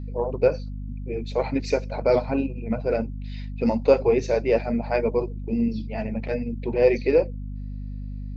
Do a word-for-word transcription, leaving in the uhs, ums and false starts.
الحوار ده. بصراحة نفسي أفتح بقى محل مثلا في منطقة كويسة، دي أهم حاجة برضه، يكون يعني مكان تجاري كده.